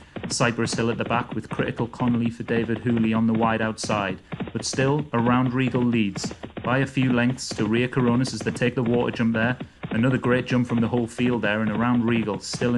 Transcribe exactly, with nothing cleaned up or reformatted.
Cypress Hill at the back with critical Connolly for David Hooley on the wide outside, but still around Regal leads by a few lengths to Ria Coronas as they take the water jump there. Another great jump from the whole field there, and around Regal still in